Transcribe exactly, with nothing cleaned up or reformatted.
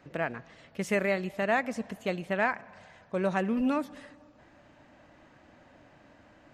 temprana, que se realizará, que se especializará con los alumnos